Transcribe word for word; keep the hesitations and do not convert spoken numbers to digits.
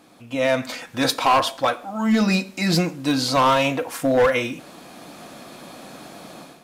Again, this power supply really isn't designed for a